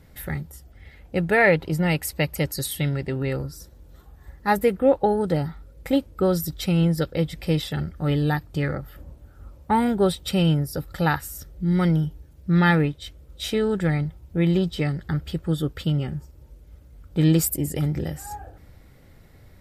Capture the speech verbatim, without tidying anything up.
different. A bird is not expected to swim with the whales. As they grow older, click goes the chains of education or a lack thereof. On goes chains of class, money, marriage, children, religion, and people's opinions. The list is endless.